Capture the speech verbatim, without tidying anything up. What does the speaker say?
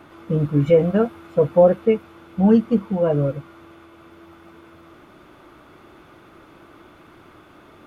incluyendo soporte multijugador.